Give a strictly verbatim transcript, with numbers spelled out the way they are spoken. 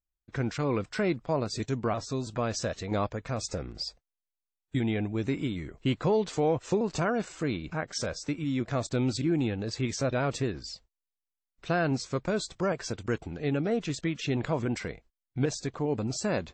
control of trade policy to Brussels by setting up a customs union with the E U. He called for full tariff-free access to the E U customs union as he set out his plans for post-Brexit Britain in a major speech in Coventry. Mister Corbyn said,